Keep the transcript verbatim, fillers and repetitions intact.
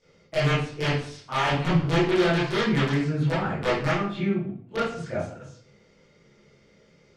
And it's, it's, I completely understand your reasons why, but why don't you, let's discuss this.